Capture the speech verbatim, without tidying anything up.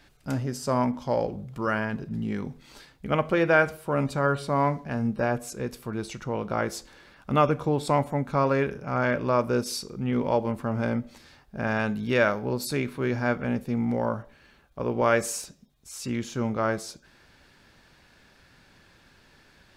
and his song called Brand New. You're gonna play that for an entire song, and that's it for this tutorial, guys. Another cool song from Khalid. I love this new album from him. And yeah, we'll see if we have anything more. Otherwise, see you soon, guys.